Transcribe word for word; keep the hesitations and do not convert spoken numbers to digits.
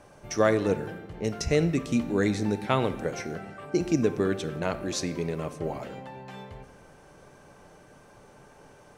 Dry litter and tend to keep raising the column pressure, thinking the birds are not receiving enough water.